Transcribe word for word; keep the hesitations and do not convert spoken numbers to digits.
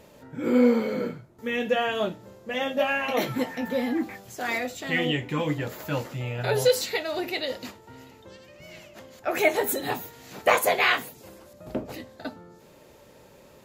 Man down! Man down! Again. Sorry, I was trying Here to... Here you go, you filthy animal. I was just trying to look at it. Okay, that's enough. That's enough!